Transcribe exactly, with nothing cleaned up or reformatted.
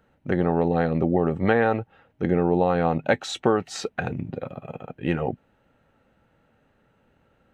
They're going to rely on the word of man. They're going to rely on experts and, uh, you know,